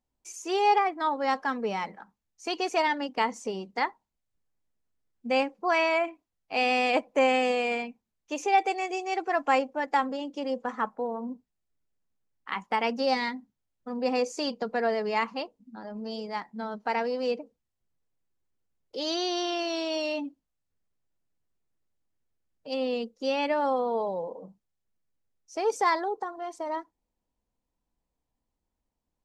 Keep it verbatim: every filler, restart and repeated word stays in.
Quisiera, no voy a cambiarlo. Sí quisiera mi casita. Después, eh, este, quisiera tener dinero, pero para ir, pa- también quiero ir para Japón, a estar allá, un viajecito, pero de viaje, no de vida, no para vivir. Y eh, quiero, sí, salud también será.